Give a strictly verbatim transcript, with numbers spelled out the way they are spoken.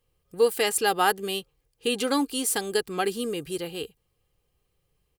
وہ فیصل آباد میں ہیجڑوں کی سنگت مڑھی میں بھی رہے۔